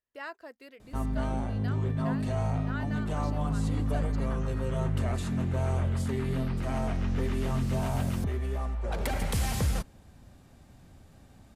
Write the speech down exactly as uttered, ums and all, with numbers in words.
त्या खातीर डिस्कावंट दिना म्हणटात ना ना अशें मातूय चलचें ना.